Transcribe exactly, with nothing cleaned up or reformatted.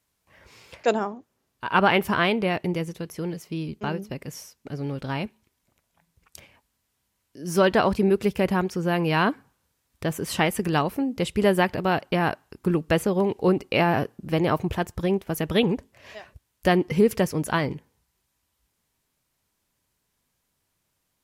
Genau. Aber ein Verein, der in der Situation ist, wie Babelsberg mhm. ist, also null drei, sollte auch die Möglichkeit haben zu sagen, ja, das ist scheiße gelaufen. Der Spieler sagt aber, er gelobt Besserung und er, wenn er auf den Platz bringt, was er bringt, ja. dann hilft das uns allen.